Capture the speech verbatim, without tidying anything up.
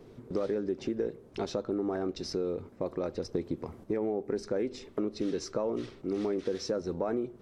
Doar el decide, așa că nu mai am ce să fac la această echipă. Eu mă opresc aici, nu țin de scaun, nu mă interesează banii.